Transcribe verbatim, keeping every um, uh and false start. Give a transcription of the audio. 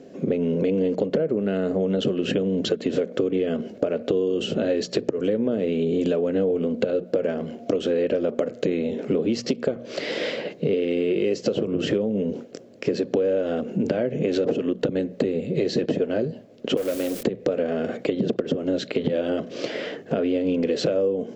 en, en encontrar una, una solución satisfactoria para todos a este problema y, y la buena voluntad para proceder a la parte logística. Eh, esta solución que se pueda dar es absolutamente excepcional, solamente para aquellas personas que ya habían ingresado